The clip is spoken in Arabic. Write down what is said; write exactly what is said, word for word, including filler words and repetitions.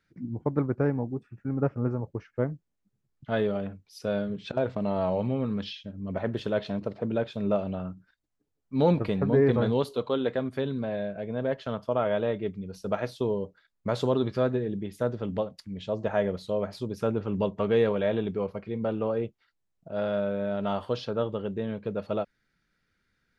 المفضل بتاعي موجود في الفيلم ده، فانا لازم اخش، فاهم؟ ايوه ايوه، بس مش عارف، انا عموما مش ما بحبش الاكشن. انت بتحب الاكشن؟ لا انا انت ممكن بتحب ايه ممكن من طيب؟ وسط كل كام فيلم اجنبي اكشن اتفرج عليه يعجبني، بس بحسه بحسه برضه بيستهدف اللي بيستهدف الب... مش قصدي حاجه، بس هو بحسه بيستهدف البلطجيه والعيال اللي بيبقوا فاكرين بقى اللي هو ايه، آه انا هخش ادغدغ الدنيا وكده، فلا.